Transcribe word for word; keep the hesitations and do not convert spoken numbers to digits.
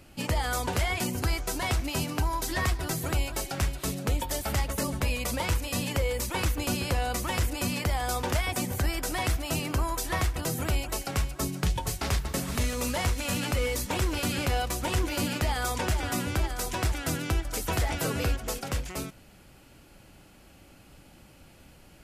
Down, play sweet, make me move like a freak. Mister Saxo beat, makes me this, brings me up, brings me down. Play it sweet, makes me move like a freak. You make me this, bring me up, bring me down. Mister Saxo beat.